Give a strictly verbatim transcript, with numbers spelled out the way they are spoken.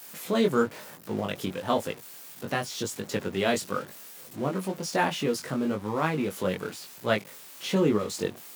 flavor, but want to keep it healthy. But that's just the tip of the iceberg. Wonderful pistachios come in a variety of flavors, like chili roasted,